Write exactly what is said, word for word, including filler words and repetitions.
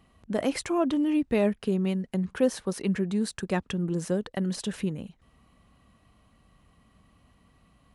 The extraordinary pair came in and Chris was introduced to Captain Blizzard and Mister Finney.